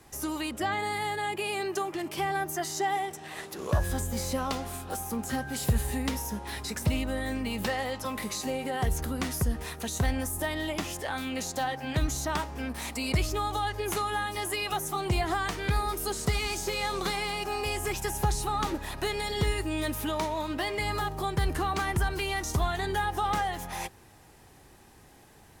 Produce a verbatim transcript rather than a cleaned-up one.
So wie deine Energie in dunklen Kellern zerschellt. Du opferst dich auf, wirst zum Teppich für Füße, schickst Liebe in die Welt und kriegst Schläge als Grüße. Verschwendest dein Licht an Gestalten im Schatten, die dich nur wollten, solange sie was von dir hatten. Und so steh ich hier im Regen, die Sicht ist verschwommen, bin den Lügen entflohen, bin dem Abgrund entkommen, einsam wie ein streunender Wolf.